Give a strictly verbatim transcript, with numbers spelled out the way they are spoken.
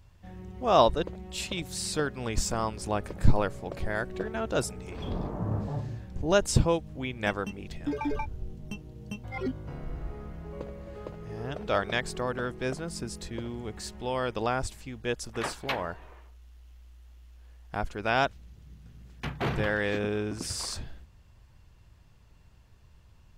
Well, the Chief certainly sounds like a colorful character, now doesn't he? Let's hope we never meet him. And our next order of business is to explore the last few bits of this floor. After that, there is